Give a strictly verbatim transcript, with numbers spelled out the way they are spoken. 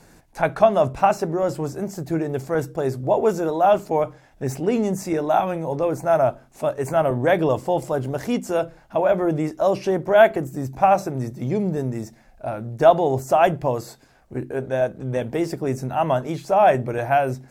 takana of pasibros was instituted in the first place? What was it allowed for? This leniency allowing, although it's not a it's not a regular full-fledged mechitza, however, these L-shaped brackets, these pasim, these yumdin, these uh, double side posts, that that basically it's an amma on each side, but it has